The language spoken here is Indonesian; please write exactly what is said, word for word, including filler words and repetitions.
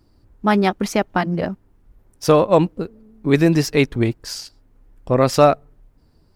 banyak persiapan dia. So um, within these eight weeks, kau rasa